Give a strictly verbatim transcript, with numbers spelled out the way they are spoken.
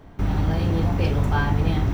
แล้วอย่างนี้ต้องเปลี่ยนโรงพยาบาลไหมเนี่ย